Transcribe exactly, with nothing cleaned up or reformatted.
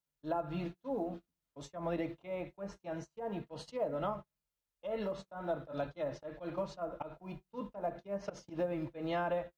la virtù, possiamo dire, che questi anziani possiedono, è lo standard per la Chiesa, è qualcosa a cui tutta la Chiesa si deve impegnare